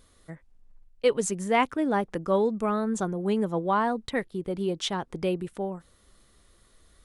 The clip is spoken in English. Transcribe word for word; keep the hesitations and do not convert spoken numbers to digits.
It was exactly like the gold bronze on the wing of a wild turkey that he had shot the day before.